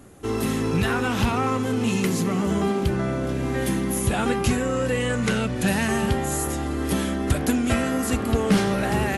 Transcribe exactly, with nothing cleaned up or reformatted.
Now the harmony's wrong, found the good in the past, but the music won't last.